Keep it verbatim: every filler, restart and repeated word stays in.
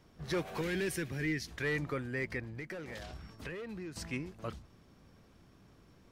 जो कोयले से भरी इस ट्रेन को लेकर निकल गया, ट्रेन भी उसकी और